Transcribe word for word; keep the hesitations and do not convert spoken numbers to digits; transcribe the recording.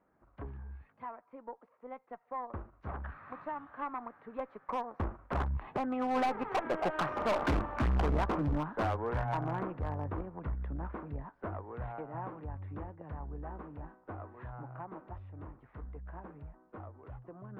Taratibu usilete force. Mchamu kama mtuye chikosi. Emi ula jitade kukaso. Kuya kunywa amani gala zebu tunafuya. Era buli atuyagala we love ya. Mukama passion ajifude career.